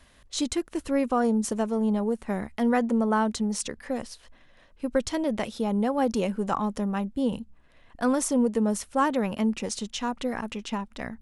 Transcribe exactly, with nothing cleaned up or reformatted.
She took the three volumes of Evelina with her and read them aloud to Mister Crisp, who pretended that he had no idea who the author might be, and listened with the most flattering interest to chapter after chapter.